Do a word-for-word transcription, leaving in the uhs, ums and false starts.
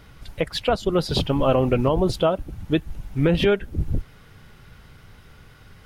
Extrasolar system around a normal star with measured